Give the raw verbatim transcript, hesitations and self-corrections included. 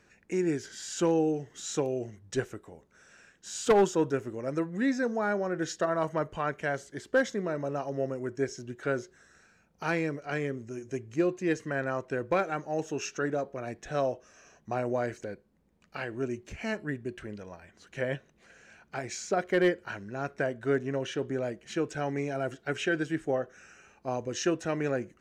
It is so, so difficult. So, so difficult. And the reason why I wanted to start off my podcast, especially my Mana'o moment with this, is because I am I am the, the guiltiest man out there. But I'm also straight up when I tell my wife that I really can't read between the lines, okay? I suck at it. I'm not that good. You know, she'll be like, she'll tell me, and I've I've shared this before, uh, but she'll tell me like,